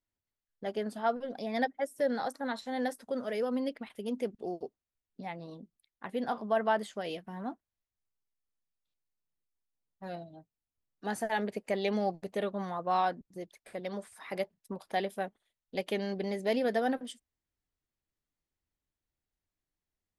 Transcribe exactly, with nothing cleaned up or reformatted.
لكن صحاب الم- يعني انا بحس ان اصلا عشان الناس تكون قريبة منك محتاجين تبقوا يعني عارفين اخبار بعض شوية، فاهمة؟ آه، مثلا بتتكلموا بترغوا مع بعض، بتتكلموا في حاجات مختلفة. لكن بالنسبة لي ما دام انا بشوف